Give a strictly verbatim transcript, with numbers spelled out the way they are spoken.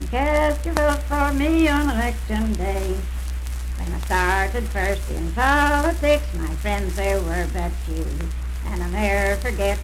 Qu'est-ce que veut for me on election day? When I started first in politics, my friends there were but few, and I'll never forget